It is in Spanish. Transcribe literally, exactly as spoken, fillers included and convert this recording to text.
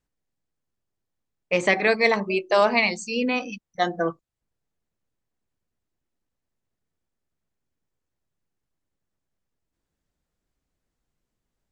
Esa creo que las vi todas en el cine y me encantó.